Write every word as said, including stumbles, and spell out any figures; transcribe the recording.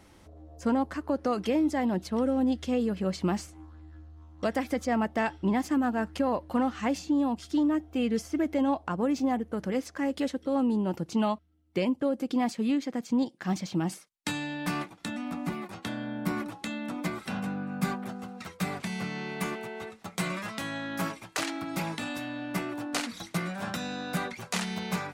その過去と現在の長老に敬意を表します。私たちはまた皆様が今日この配信をお聞きになっているすべてのアボリジナルとトレス海峡諸島民の土地の伝統的な所有者たちに感謝します。